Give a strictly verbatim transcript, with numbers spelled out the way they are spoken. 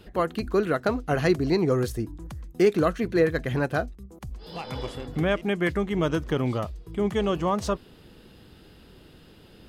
Jackpot की कुल रकम अढ़ाई बिलियन यूरोस थी। एक लॉटरी प्लेयर का कहना था, मैं अपने बेटों की मदद करूंगा क्योंकि नौजवान सब